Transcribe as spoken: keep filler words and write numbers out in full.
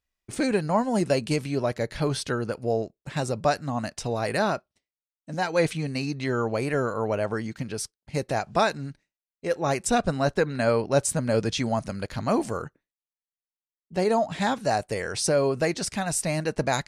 food, and normally they give you like a coaster that will has a button on it to light up, and that way if you need your waiter or whatever, you can just hit that button, it lights up and let them know lets them know that you want them to come over. They don't have that there, so they just kind of stand at the back